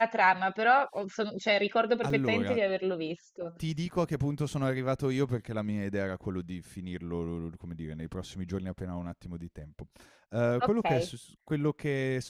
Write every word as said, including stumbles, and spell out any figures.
la trama, però ho- son- cioè, ricordo perfettamente Allora, di averlo visto. ti dico a che punto sono arrivato io perché la mia idea era quello di finirlo, come dire, nei prossimi giorni appena ho un attimo di tempo. Eh, quello che è, Ok. su- quello che